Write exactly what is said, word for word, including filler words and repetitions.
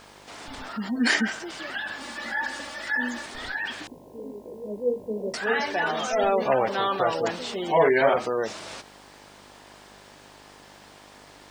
So oh, phenomenal when she. Oh yeah.